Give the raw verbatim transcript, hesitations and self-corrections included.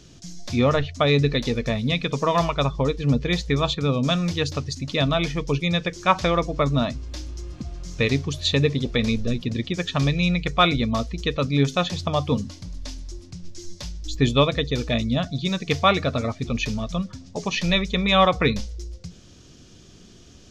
Η ώρα έχει πάει έντεκα και δεκαεννιά και το πρόγραμμα καταχωρεί τις μετρήσεις στη βάση δεδομένων για στατιστική ανάλυση όπως γίνεται κάθε ώρα που περνάει. Περίπου στις έντεκα και πενήντα η κεντρική δεξαμενή είναι και πάλι γεμάτη και τα αντλιοστάσια σταματούν. Στις δώδεκα και δεκαεννιά γίνεται και πάλι καταγραφή των σημάτων όπως συνέβη και μία ώρα πριν.